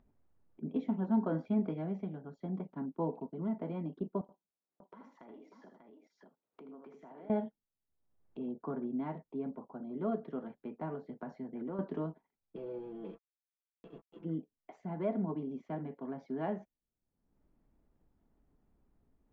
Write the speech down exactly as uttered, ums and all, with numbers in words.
Ellos no son conscientes y a veces los docentes tampoco, que en una tarea en equipo pasa eso, pasa eso. Tengo que saber eh, coordinar tiempos con el otro, respetar los espacios del otro, eh, saber movilizarme por la ciudad